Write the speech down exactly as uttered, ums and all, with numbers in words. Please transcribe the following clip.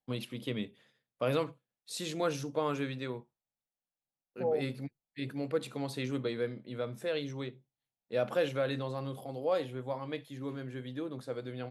Comment expliquer? Mais par exemple, si j moi je joue pas à un jeu vidéo et b Oh. et que m et que mon pote il commence à y jouer, bah, il va m il va me faire y jouer et après je vais aller dans un autre endroit et je vais voir un mec qui joue au même jeu vidéo donc ça va devenir